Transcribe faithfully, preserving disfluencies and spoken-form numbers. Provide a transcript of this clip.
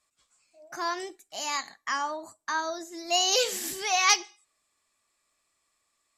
Kommt er auch aus Levverk?